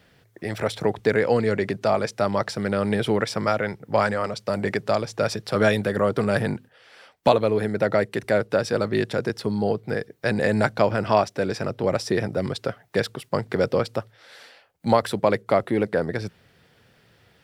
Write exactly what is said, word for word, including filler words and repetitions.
infrastruktuuri on jo digitaalista ja maksaminen on niin suurissa määrin vain ja ainoastaan digitaalista ja sitten se on vielä integroitu näihin palveluihin, mitä kaikki käyttää siellä, WeChatit sun muut, niin en, en näe kauhean haasteellisena tuoda siihen tämmöistä keskuspankkivetoista maksupalikkaa kylkeen, mikä sitten